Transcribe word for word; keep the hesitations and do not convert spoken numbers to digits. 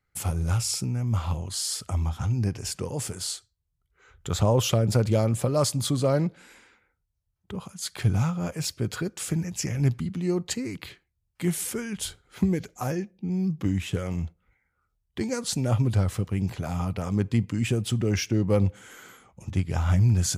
verlassenem Haus am Rande des Dorfes. Das Haus scheint seit Jahren verlassen zu sein, doch als Clara es betritt, findet sie eine Bibliothek, gefüllt mit alten Büchern. Den ganzen Nachmittag verbringt Clara damit, die Bücher zu durchstöbern und die Geheimnisse